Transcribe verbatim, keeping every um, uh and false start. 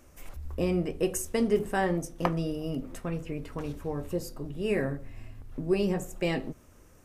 in expended funds in the twenty-three twenty-four fiscal year, we have spent